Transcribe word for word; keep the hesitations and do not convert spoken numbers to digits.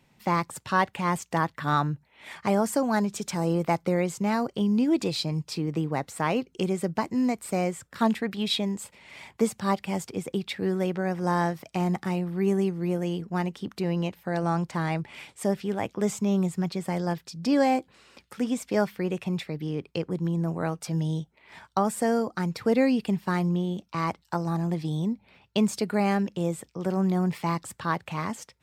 facts podcast dot com. I also wanted to tell you that there is now a new addition to the website. It is a button that says contributions. This podcast is a true labor of love, and I really, really want to keep doing it for a long time. So if you like listening as much as I love to do it, please feel free to contribute. It would mean the world to me. Also, on Twitter, you can find me at Ilana Levine. Instagram is Little Known Facts Podcast.